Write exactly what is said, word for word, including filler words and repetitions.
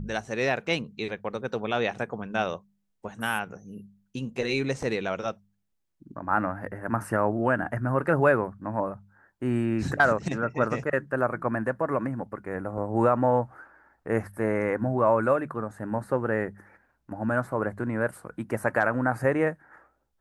de la serie de Arcane, y recuerdo que tú me la habías recomendado. Pues nada, in- increíble serie, la verdad. No, mano, es, es demasiado buena. Es mejor que el juego, no jodas. Y claro, recuerdo que te la recomendé por lo mismo, porque los dos jugamos, este, hemos jugado LOL y conocemos sobre, más o menos sobre este universo. Y que sacaran una serie.